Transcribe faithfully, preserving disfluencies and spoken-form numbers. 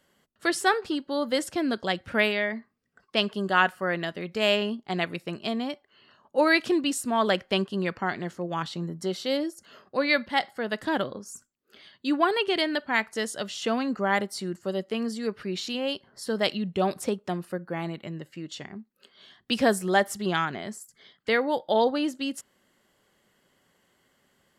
For some people, this can look like prayer, thanking God for another day and everything in it. Or it can be small, like thanking your partner for washing the dishes or your pet for the cuddles. You want to get in the practice of showing gratitude for the things you appreciate so that you don't take them for granted in the future. Because let's be honest, there will always be